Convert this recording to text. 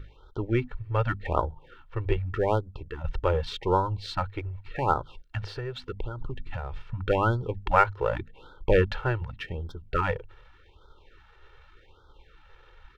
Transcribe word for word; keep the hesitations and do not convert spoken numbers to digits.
the weak mother cow from being dragged to death by a strong sucking calf, and saves the pampered calf from dying of blackleg by a timely change of diet.